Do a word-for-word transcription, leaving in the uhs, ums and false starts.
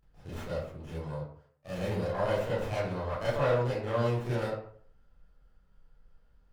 just stuff in general. And anyway, all that stuff's happening on my, that's why I don't think drawing's gonna,